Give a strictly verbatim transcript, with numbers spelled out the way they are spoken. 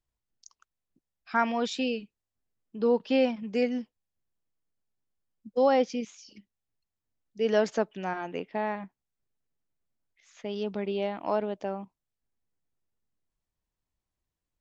खामोशी, धोखे, दिल। दो ऐसी सी- दिल और सपना देखा। सही है, बढ़िया है। और बताओ।